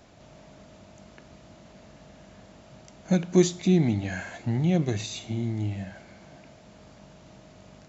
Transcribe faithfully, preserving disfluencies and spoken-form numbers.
отпусти меня небо синее